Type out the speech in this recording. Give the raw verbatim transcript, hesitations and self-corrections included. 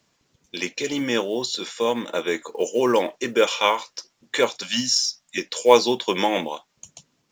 Les Calimeros se forment avec Roland Eberhardt, Kurt Wyss et trois autres membres.